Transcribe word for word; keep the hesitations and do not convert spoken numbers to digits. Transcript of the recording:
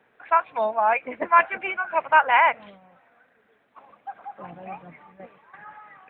That's small, right? Imagine being on top of that ledge.